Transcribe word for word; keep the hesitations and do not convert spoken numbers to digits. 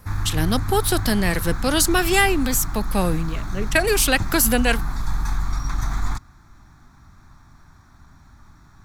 Myślę, no po co te nerwy? Porozmawiajmy spokojnie. No i ten już lekko zdenerwowany.